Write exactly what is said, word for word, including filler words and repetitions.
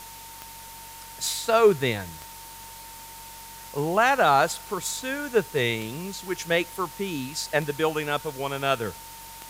So then, let us pursue the things which make for peace and the building up of one another.